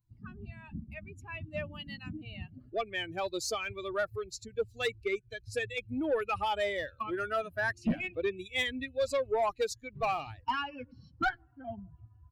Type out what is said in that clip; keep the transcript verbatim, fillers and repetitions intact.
come here every time they're winning, I'm here. One man held a sign with a reference to Deflategate that said, ignore the hot air. We don't know the facts yet, but in the end, it was a raucous goodbye. I expect them